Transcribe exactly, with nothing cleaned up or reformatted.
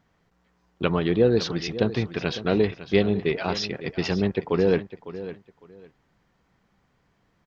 La mayoría de solicitantes internacionales vienen de Asia, especialmente Corea del Sur.